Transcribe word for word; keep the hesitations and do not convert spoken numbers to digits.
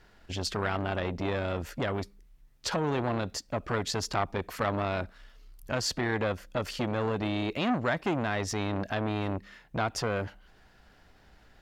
just around that idea of, yeah, we totally want to approach this topic from a, a spirit of, of humility and recognizing, I mean, not to